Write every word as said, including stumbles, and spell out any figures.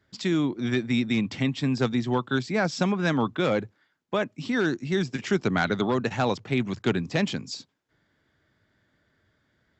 to the, the the intentions of these workers, yeah, some of them are good, but here here's the truth of the matter: the road to hell is paved with good intentions.